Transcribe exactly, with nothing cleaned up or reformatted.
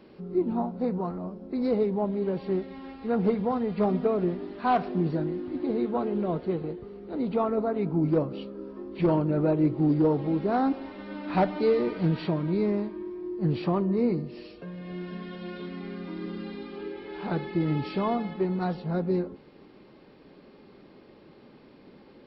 اینها حیوانات به یه حیوان میرسه، اینم حیوان جانداره، حرف میزنه، دیگه حیوان ناطقه، یعنی جانور گویاست. جانور گویا بودن حد انسانی انسان نیست. حد انسان به مذهب